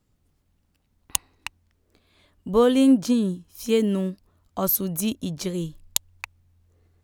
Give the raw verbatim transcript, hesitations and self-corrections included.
Bólíŋ jǐ fyé nǔ, ɔ̀ sò di ì jìkì.